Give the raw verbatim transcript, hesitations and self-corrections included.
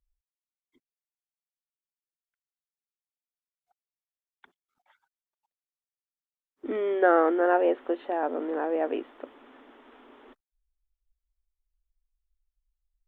No, no la había escuchado ni la había visto.